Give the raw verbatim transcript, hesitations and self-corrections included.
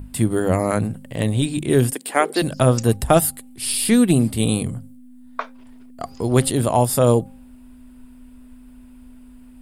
Tiburon, and he is the captain of the Tusk shooting team, which is also